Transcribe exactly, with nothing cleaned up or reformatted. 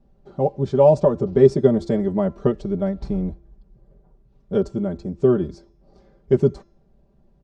we should all start with a basic understanding of my approach to the nineteen uh, to the nineteen thirties. If the